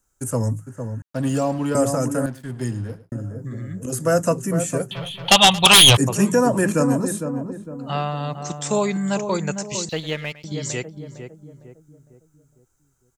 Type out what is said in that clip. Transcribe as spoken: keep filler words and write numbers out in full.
Tamam. Tamam. Hani yağmur yağarsa alternatifi belli. Hı-hı. Burası bayağı tatlıymış ya. Tamam, burayı yapalım. Etkinlikte ne yapmayı planlıyorsunuz? Aa, kutu oyunları oynatıp işte yemek, yiyecek.